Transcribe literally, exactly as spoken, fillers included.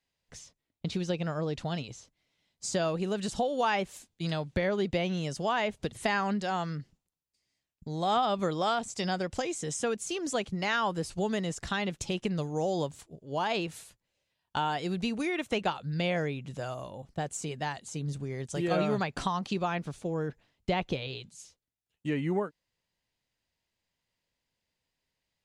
and she was like in her early twenties. So he lived his whole life, you know, barely banging his wife, but found um, love or lust in other places. So it seems like now this woman is kind of taken the role of wife. Uh, it would be weird if they got married, though. That's see, that seems weird. It's like, yeah. oh, you were my concubine for four decades. Yeah, you weren't.